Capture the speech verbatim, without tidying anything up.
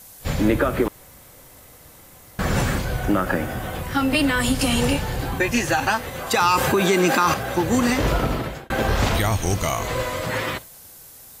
निकाह के ना कहेंगे। हम भी ना ही कहेंगे। बेटी ज़हरा, क्या आपको ये निकाह कबूल है? क्या होगा?